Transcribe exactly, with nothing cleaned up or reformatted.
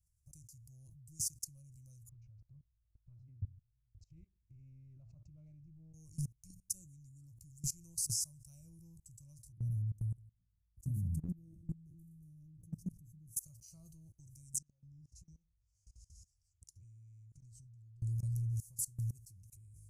tipo due settimane prima del concerto. Ah, sì. Sì, e l'ha fatti pagare tipo il pit, quindi quello più vicino, sessanta euro, tutto l'altro quaranta. Cioè, ha fatto proprio un, un, un concerto super stracciato, organizzato all'ultimo, e quindi subito ho dovuto prendere per forza i biglietti perché